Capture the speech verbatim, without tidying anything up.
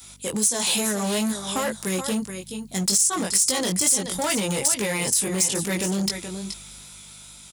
It was a harrowing, heartbreaking, and to some extent a disappointing experience for Mister Briggerland.